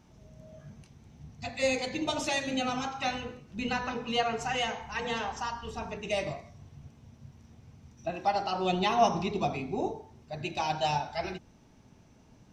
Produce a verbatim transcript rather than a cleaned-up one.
Eh, ketimbang saya menyelamatkan binatang peliharaan saya hanya satu sampai tiga ekor. Daripada taruhan nyawa begitu Bapak Ibu, ketika ada karena